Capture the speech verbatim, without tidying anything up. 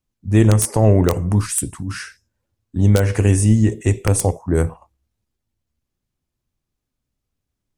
Dès l'instant où leurs bouches se touchent, l'image grésille et passe en couleur.